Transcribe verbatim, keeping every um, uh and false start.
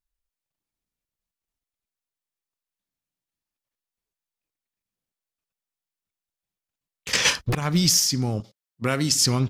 Bravissimo, bravissimo.